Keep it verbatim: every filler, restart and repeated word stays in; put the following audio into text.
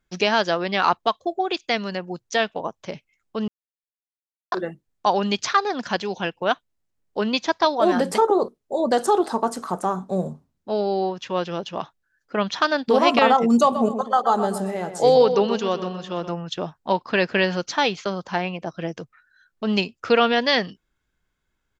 두 개 하자. 왜냐면 아빠 코골이 때문에 못 잘 것 같아. 언니, 그래. 아, 언니 차는 가지고 갈 거야? 언니 차 타고 어, 가면 내 안 돼? 차로, 어, 내 차로 다 같이 가자. 어. 오, 좋아, 좋아, 좋아. 그럼 차는 또 너랑 나랑 해결됐고. 운전 번갈아 가면서 해야지. 오, 너무 좋아, 너무 좋아, 너무 좋아. 어, 그래. 그래서 차 있어서 다행이다, 그래도. 언니, 그러면은